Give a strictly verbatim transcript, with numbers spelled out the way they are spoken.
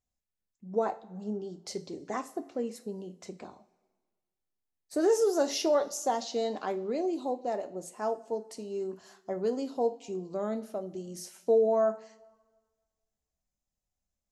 what we need to do. That's the place we need to go. So this was a short session. I really hope that it was helpful to you. I really hope you learned from these four